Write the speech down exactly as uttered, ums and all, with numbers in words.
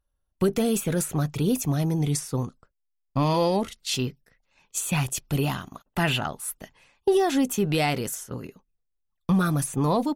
пытаясь рассмотреть мамин рисунок. «Мурчик, сядь прямо, пожалуйста, я же тебя рисую». Мама снова